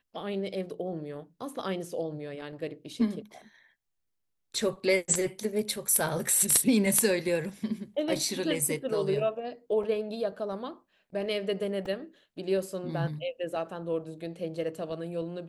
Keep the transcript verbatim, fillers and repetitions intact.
aynı evde olmuyor. Asla aynısı olmuyor yani garip bir Hı. şekilde. Çok lezzetli ve çok sağlıksız yine söylüyorum. Evet, Aşırı çıtır çıtır lezzetli oluyor. oluyor ve o rengi yakalamak. Ben evde denedim. Hı Biliyorsun ben hı. evde zaten doğru düzgün tencere tavanın yolunu